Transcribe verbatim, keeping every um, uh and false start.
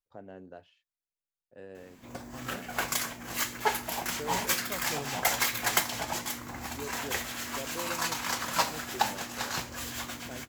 paneller. Ee, şöyle yok yok. Ya böyle hani nasıl diyeyim ben sana? Sanki